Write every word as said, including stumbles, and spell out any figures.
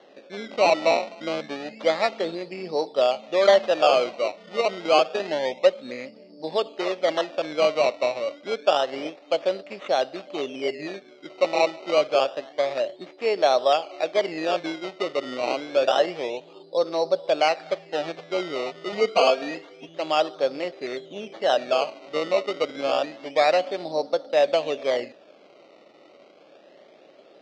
इंशाअल्लाह महबूब जहाँ कहीं भी होगा दौड़ा चला आएगा। ये अमलात मोहब्बत में बहुत तेज अमल समझा जाता है। ये तारीख पसंद की शादी के लिए भी इस्तेमाल किया जा सकता है। इसके अलावा अगर मियाँ बीवी के दरमियान लड़ाई हो और नौबत तलाक तक पहुँच गई हो तो ये तारीख इस्तेमाल करने से इंशाअल्लाह दोनों के दरमियान दोबारा से मोहब्बत पैदा हो जाएगी।